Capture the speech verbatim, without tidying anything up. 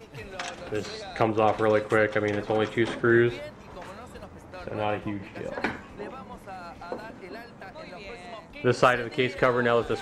This comes off really quick. I mean, it's only two screws, so not a huge deal. This side of the case cover, now that this